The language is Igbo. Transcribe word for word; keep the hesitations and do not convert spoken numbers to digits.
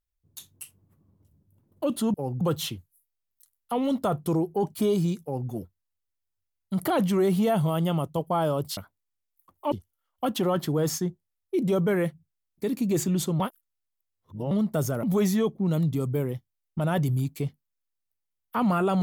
Otu ụbọchị, anwụnta tụrụ oke ehi ọgụ. Nke a juru ehi ahụ anya ma tọkwa ya ọchị. Ọ chịrị ọchị wee sị, "Ị dị obere, kedu ka ị ga-esi lụso m?" Anwụnta zara, "Ọ bụ eziokwu na m dị obere, mana adị m ike. Amaala m